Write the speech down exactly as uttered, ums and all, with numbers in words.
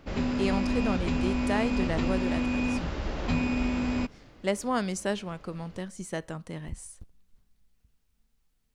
et entrer dans les détails de la loi de l'attraction. Laisse-moi un message ou un commentaire si ça t'intéresse.